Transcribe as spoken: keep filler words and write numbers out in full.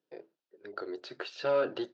え、なんかめちゃくちゃ立